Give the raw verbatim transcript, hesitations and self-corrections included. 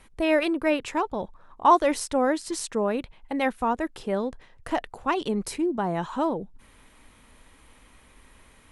They are in great trouble, all their stores destroyed, and their father killed, cut quite in two by a hoe.